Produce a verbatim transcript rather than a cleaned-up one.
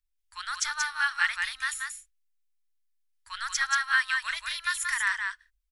この茶碗は割れています。この茶碗は汚れていますから、